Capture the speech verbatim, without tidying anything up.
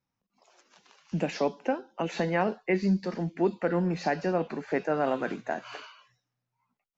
De sobte, el senyal és interromput per un missatge del profeta de la veritat.